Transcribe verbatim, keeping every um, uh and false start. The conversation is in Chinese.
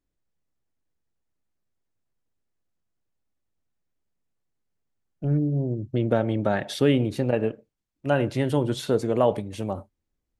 嗯，明白明白。所以你现在的，那你今天中午就吃了这个烙饼是吗？